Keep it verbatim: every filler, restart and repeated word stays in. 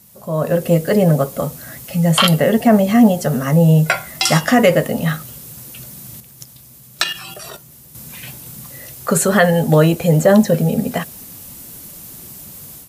이렇게 끓이는 것도 괜찮습니다. 이렇게 하면 향이 좀 많이 약화되거든요. 구수한 모이 된장 조림입니다.